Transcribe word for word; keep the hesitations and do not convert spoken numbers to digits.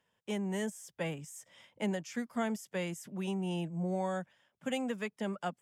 In this space, in the true crime space, we need more putting the victim up